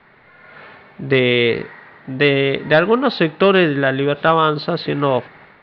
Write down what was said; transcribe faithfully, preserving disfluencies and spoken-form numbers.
de, de, de algunos sectores de La Libertad Avanza, siendo